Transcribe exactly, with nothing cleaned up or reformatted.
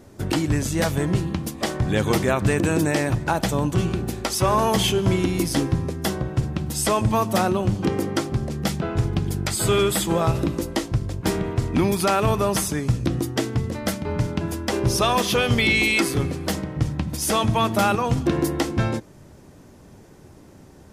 Ils y avaient mis, les regardaient d'un air attendri, sans chemise, sans pantalon. Ce soir, nous allons danser, sans chemise, sans pantalon.